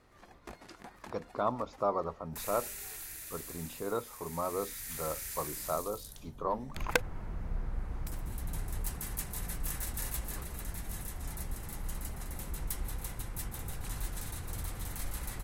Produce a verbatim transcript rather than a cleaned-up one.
Aquest camp estava defensat per trinxeres formades de palissades i troncs